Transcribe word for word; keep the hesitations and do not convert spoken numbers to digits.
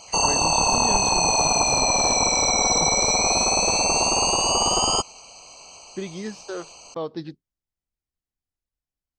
Preguiça, falta de